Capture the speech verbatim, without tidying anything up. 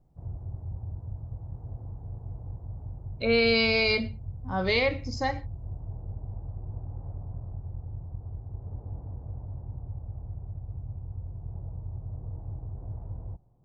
Eh, a ver, tú sabes.